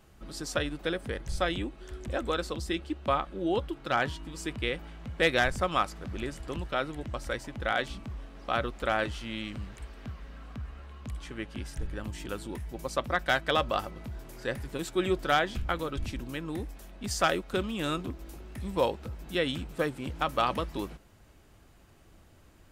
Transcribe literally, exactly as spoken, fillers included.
você sair do teleférico. Saiu, e agora é só você equipar o outro traje que você quer pegar essa máscara, beleza? Então no caso eu vou passar esse traje para o traje, deixa eu ver aqui, esse daqui da mochila azul, vou passar para cá aquela barba, certo? Então eu escolhi o traje, agora eu tiro o menu e saio caminhando em volta, e aí vai vir a barba toda.